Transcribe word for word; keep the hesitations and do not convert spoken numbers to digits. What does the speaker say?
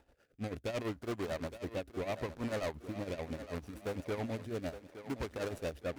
Mortarul trebuie amestecat cu apă până la obținerea unei consistențe omogene, după care se așteaptă